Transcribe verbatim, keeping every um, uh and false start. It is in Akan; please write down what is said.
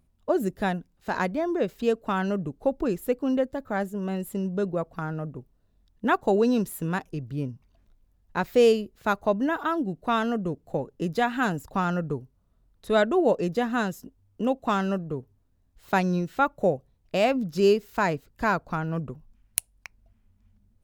Ozikan, fa adembe fie kwan no do kopoi sekunde takrazi mansin bagua kwan no do. Na ko wenyim sima ebien. Afei, fa kobna angu kwan no do ko Eja Hans kwan no do. Tuado wo Eja Hans no kwan no do. Fa nyimfa ko F J five car kwan no do.